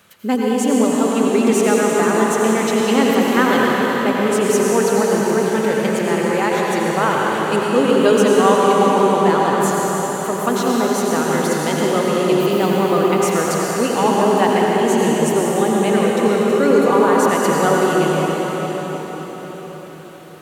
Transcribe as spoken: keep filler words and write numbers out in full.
Magnesium will help you rediscover balance, energy, and vitality. Magnesium supports more than three hundred enzymatic reactions in your body, including those involved in hormonal balance. From functional medicine doctors to mental well-being and female hormone experts, we all know that magnesium is the one mineral to improve all aspects of well-being and